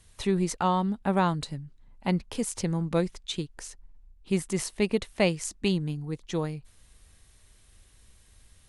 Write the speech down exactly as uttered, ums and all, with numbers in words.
threw his arm around him, and kissed him on both cheeks, his disfigured face beaming with joy.